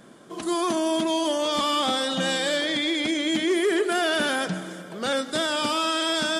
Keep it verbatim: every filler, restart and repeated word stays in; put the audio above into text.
علينا مدى